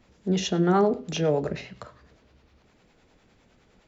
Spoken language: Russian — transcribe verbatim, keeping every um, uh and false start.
нешенал джеографик